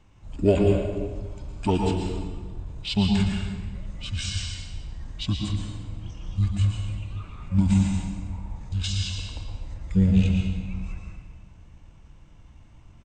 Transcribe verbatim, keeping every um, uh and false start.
trois, quatre, cinq, six, sept, huit, neuf, dix, onze.